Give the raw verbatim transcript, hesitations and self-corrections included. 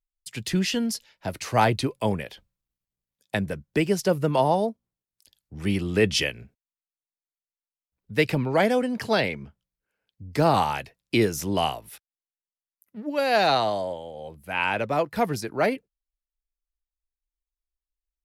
institutions have tried to own it. And the biggest of them all? Religion. They come right out and claim, God is love. Well, that about covers it, right?